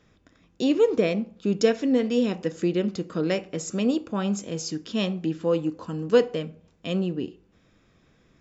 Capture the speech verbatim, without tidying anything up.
Even then, you definitely have the freedom to collect as many points as you can before you convert them anyway.